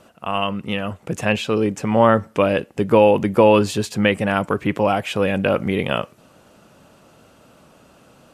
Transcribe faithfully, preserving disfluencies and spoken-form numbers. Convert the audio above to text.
um, you know, potentially lead to more. But the goal, the goal is just to make an app where people actually end up meeting up.